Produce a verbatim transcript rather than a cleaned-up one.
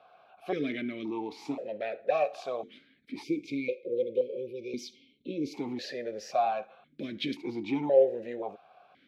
I feel like I know a little something about that. So if you sit tight, we're going to go over this, all the stuff we see to the side. But just as a general overview of